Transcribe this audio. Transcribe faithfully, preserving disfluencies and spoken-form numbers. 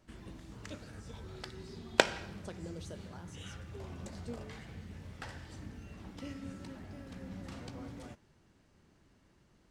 It's like another set of glasses.